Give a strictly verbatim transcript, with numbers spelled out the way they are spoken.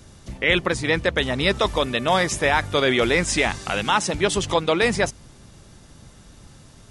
El presidente Peña Nieto condenó este acto de violencia. Además, envió sus condolencias